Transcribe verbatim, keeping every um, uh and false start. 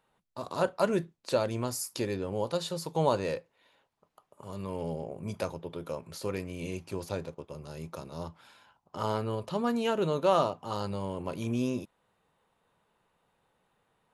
あああるっちゃありますけれども、私はそこまで、あの、見たことというか、それに影響されたことはないかな。あの、たまにあるのが、あの、ま、移民